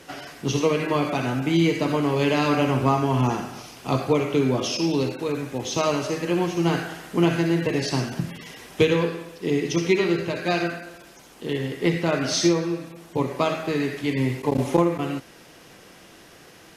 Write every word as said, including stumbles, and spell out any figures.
Nosotros venimos de Panambí, estamos en Oberá, ahora nos vamos a, a Puerto Iguazú, después en Posadas, ¿sí? Tenemos una, una agenda interesante. Pero eh, yo quiero destacar eh, esta visión por parte de quienes conforman